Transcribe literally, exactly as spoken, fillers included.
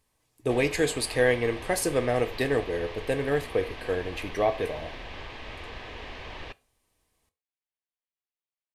The waitress was carrying an impressive amount of dinnerware, but then an earthquake occurred and she dropped it all.